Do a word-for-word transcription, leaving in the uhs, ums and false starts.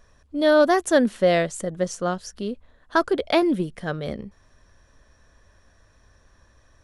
"No, that's unfair," said Veslovsky. "How could envy come in?"